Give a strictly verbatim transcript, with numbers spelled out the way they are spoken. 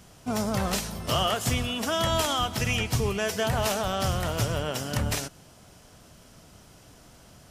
ఆ సింహాద్రి కులదా